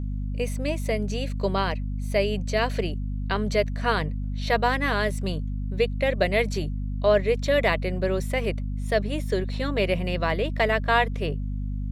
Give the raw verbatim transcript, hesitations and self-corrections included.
इसमें संजीव कुमार, सईद जाफ़री, अमजद खान, शबाना आज़मी, विक्टर बनर्जी और Richard Attenborough सहित सभी सुर्खियों में रहने वाले कलाकार थे।